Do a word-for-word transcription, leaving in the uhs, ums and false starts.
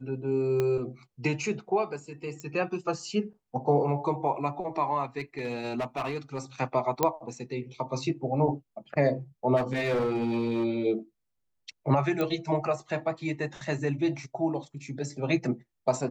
de, de- d'études, quoi, ben, c'était, c'était un peu facile. En, com- en compa- la comparant avec euh, la période classe préparatoire, ben, c'était ultra facile pour nous. Après, on avait, euh, on avait le rythme en classe prépa qui était très élevé. Du coup, lorsque tu baisses le rythme, bah, ça